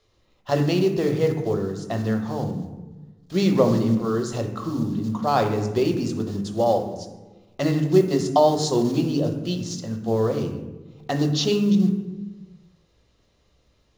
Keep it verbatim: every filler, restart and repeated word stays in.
had made it their headquarters and their home. Three Roman emperors had cooed and cried as babies within its walls, and it had witnessed also many a feast and foray, and the changing